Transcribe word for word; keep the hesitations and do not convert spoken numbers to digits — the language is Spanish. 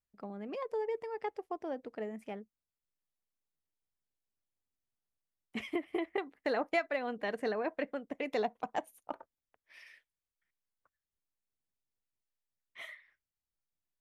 Como de, mira, todavía tengo acá tu foto de tu credencial. Se la voy a preguntar, se la voy a preguntar y te la paso.